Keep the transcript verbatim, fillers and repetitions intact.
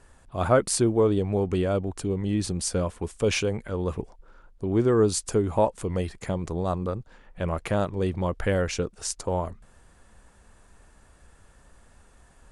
I hope Sir William will be able to amuse himself with fishing a little. The weather is too hot for me to come to London, and I can't leave my parish at this time.